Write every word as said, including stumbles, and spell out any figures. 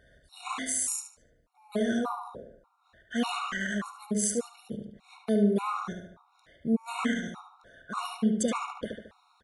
Yes, now I have been sleeping, and now, now I am dead.